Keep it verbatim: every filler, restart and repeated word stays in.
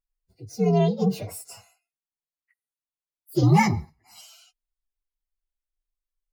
pecuniary interest. 请问